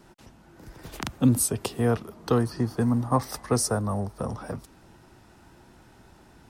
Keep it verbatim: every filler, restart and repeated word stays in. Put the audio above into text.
Yn sicr, doedd hi ddim yn holl bresennol fel heddiw.